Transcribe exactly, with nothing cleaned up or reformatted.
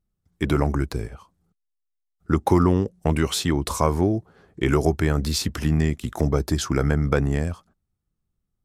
et de l'Angleterre. Le colon endurci aux travaux et l'Européen discipliné qui combattait sous la même bannière